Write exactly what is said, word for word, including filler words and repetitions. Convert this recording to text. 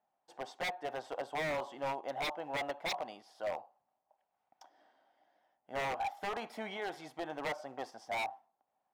perspective as, as well as, you know, in helping run the companies. So, you know, thirty-two years he's been in the wrestling business now.